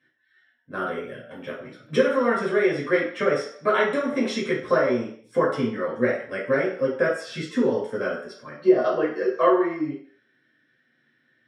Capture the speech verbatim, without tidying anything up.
not a, a Japanese one. Jennifer Lawrence as Rey is a great choice, but I don't think she could play fourteen-year-old Rey. Like, right? Like, that's she's too old for that at this point. Yeah, like, are we...